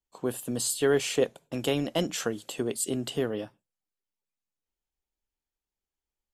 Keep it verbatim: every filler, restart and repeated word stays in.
with the mysterious ship and gain entry to its interior.